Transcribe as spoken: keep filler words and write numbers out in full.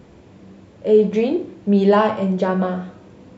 Adriene Mila and Jamar